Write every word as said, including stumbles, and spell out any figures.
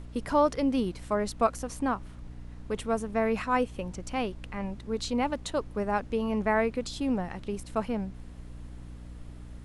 He called indeed for his box of snuff, which was a very high thing to take, and which he never took without being in very good humour, at least for him.